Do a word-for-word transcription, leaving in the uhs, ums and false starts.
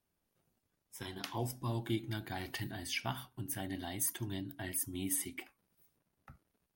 Seine Aufbaugegner galten als schwach und seine Leistungen als mäßig.